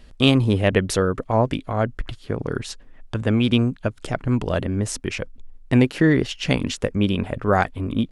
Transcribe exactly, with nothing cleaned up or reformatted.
and he had observed all the odd particulars of the meeting of Captain Blood and Miss Bishop, and the curious change that meeting had wrought in each